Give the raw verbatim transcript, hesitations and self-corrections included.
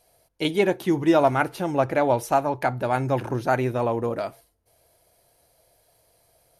Ell era qui obria la marxa amb la creu alçada al capdavant del Rosari de l'Aurora.